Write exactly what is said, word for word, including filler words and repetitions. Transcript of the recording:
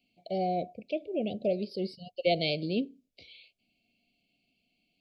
Eh, purtroppo non ho ancora visto Il Signore degli Anelli.